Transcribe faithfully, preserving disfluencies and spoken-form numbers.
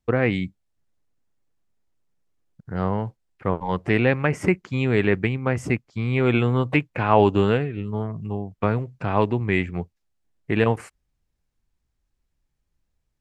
por aí. Não, pronto. Ele é mais sequinho, ele é bem mais sequinho, ele não tem caldo, né? Ele não, não vai um caldo mesmo. Ele é um.